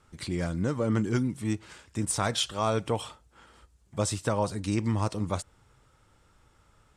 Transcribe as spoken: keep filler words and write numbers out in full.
erklären, ne? Weil man irgendwie den Zeitstrahl doch, was sich daraus ergeben hat und was